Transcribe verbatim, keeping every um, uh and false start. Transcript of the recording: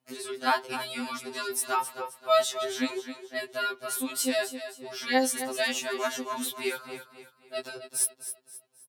Результат, на нее можно делать ставку. Ваш режим – это, по сути, уже составляющая вашего успеха. Это